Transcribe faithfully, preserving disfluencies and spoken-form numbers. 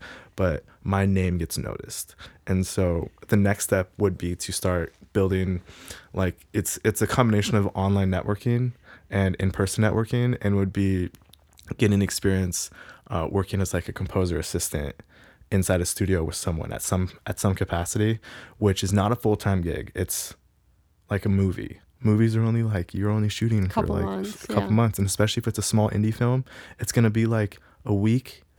but my name gets noticed. And so the next step would be to start building, like, it's it's a combination of online networking and in-person networking, and would be getting experience uh, working as like a composer assistant inside a studio with someone at some at some capacity, which is not a full-time gig. It's like a movie. Movies are only like, you're only shooting couple for like months, a couple yeah. months. And especially if it's a small indie film, it's going to be like a week